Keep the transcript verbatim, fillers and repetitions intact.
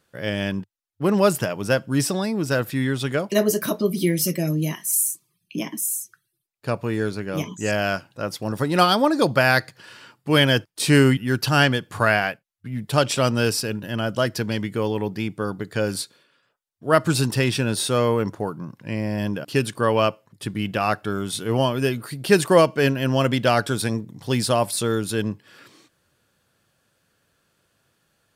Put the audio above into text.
And when was that? Was that recently? Was that a few years ago? That was a couple of years ago. Yes. Yes. A couple of years ago. Yes. Yeah, that's wonderful. You know, I want to go back, Buena, to your time at Pratt. You touched on this, and, and I'd like to maybe go a little deeper because representation is so important, and kids grow up to be doctors. They want, they, kids grow up and, and want to be doctors and police officers, and